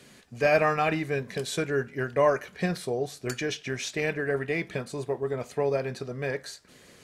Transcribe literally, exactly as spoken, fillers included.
that are not even considered your dark pencils. They're just your standard everyday pencils, but we're going to throw that into the mix.